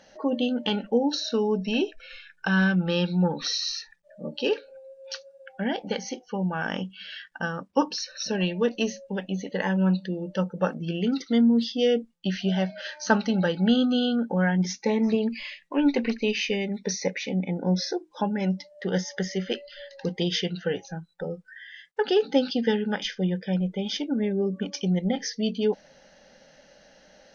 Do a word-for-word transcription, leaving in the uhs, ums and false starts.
coding and also the uh, memos. Okay. Alright, that's it for my uh, oops sorry what is what is it that I want to talk about the linked memo here. If you have something by meaning or understanding or interpretation, perception, and also comment to a specific quotation, for example. Okay, thank you very much for your kind attention. We will meet in the next video.